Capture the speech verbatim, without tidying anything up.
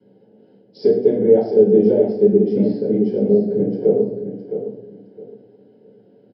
V septembri a septembri ste decisa, diciamo, Klitschko.